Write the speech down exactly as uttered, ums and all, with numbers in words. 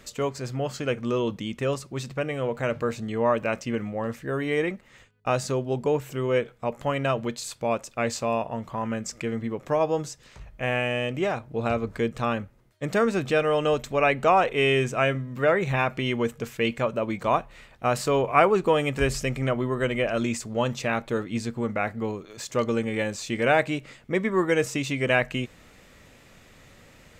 strokes is mostly like little details, which depending on what kind of person you are, that's even more infuriating. Uh, so we'll go through it. I'll point out which spots I saw on comments giving people problems, and yeah, we'll have a good time. In terms of general notes, what I got is I'm very happy with the fake out that we got. Uh, so I was going into this thinking that we were going to get at least one chapter of Izuku and Bakugo struggling against Shigaraki. Maybe we were going to see Shigaraki